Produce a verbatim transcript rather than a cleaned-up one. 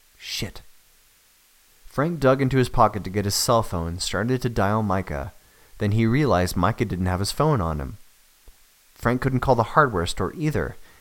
Shit. Frank dug into his pocket to get his cell phone and started to dial Micah. Then he realized Micah didn't have his phone on him. Frank couldn't call the hardware store either.